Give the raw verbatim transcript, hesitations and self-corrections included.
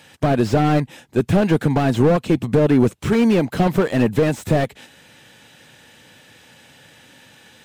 By design, the Tundra combines raw capability with premium comfort and advanced tech.